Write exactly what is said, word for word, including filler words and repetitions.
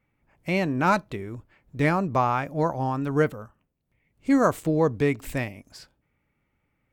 and not do down by or on the river. Here are four big things.